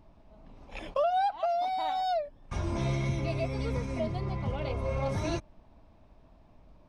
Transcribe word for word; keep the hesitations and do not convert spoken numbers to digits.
Que estas cosas prenden de colores. Rosita.